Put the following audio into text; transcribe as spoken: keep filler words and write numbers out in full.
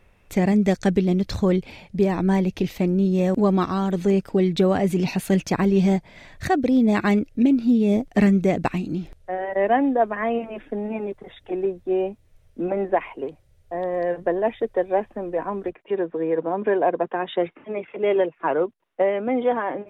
رندا، قبل أن ندخل بأعمالك الفنية ومعارضك والجوائز اللي حصلت عليها، خبرينا عن من هي رندا بعيني. آه رندا بعيني فنانة تشكيلية من زحلة. آه بلشت الرسم بعمر كتير صغير، بعمر الأربعة عشر سنة خلال الحرب. آه من جهة أنه